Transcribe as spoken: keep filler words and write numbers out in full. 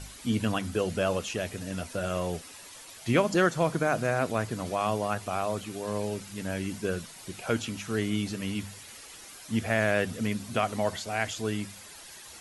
even like Bill Belichick in the N F L. Do y'all ever talk about that, like in the wildlife biology world? You know, the the coaching trees. I mean, you've, you've had, I mean, Doctor Marcus Lashley